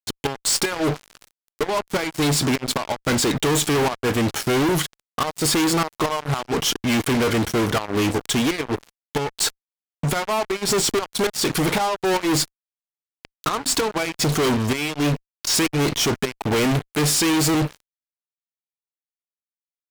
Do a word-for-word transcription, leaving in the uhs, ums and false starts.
but still, a lot of praise needs to be given to that offense. It does feel like they've improved as the season has gone on. How much you think they've improved, I'll leave up to you. But there are reasons to be optimistic for the Cowboys. I'm still waiting for a really signature big win this season.